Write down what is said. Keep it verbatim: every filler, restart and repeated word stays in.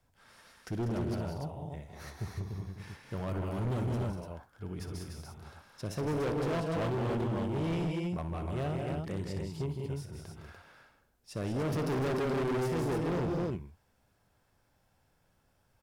들으면서 네. 영화를 보면서 그러고 있었습니다. 자, 세 곡이었죠. 원원원이 맘마미아, 댄스 앤 킴이었습니다. 자, 이어서 들려드릴 세 곡은